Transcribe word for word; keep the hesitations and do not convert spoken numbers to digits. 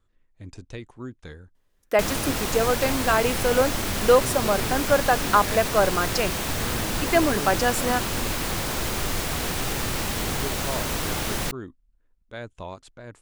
and to take root there. त्याचे चुकीचे वटेन गाडी चलोवन लोक समर्थन करतात आपल्या कर्माचें. कितें म्हणपाचें असल्यार Good thought, good fruit. Bad thoughts, bad